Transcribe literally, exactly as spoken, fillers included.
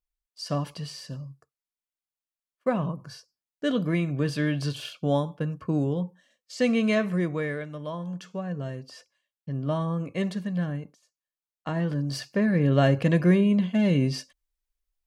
soft as silk. Frogs, little green wizards of swamp and pool, singing everywhere in the long twilights and long into the nights, islands fairy-like in a green haze,